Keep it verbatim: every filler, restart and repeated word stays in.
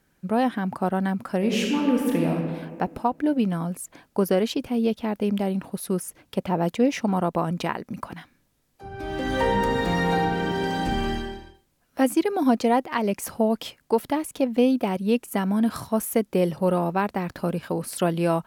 همراه همکارانم کریشما لوسریا و پابلو وینالز گزارشی تهیه کرده ایم در این خصوص که توجه شما را به آن جلب می کنم. وزیر مهاجرت الکس هوک گفته است که وی در یک زمان خاص دلهره‌آور در تاریخ استرالیا